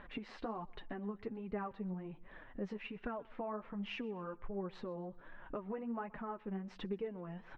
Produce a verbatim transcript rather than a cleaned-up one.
She stopped and looked at me doubtingly, as if she felt far from sure, poor soul, of winning my confidence to begin with.